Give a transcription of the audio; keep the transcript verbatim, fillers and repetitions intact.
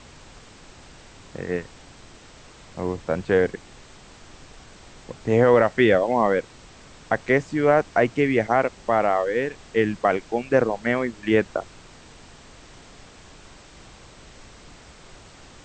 Eh, Me gustan chévere. De geografía, vamos a ver. ¿A qué ciudad hay que viajar para ver el balcón de Romeo y Julieta?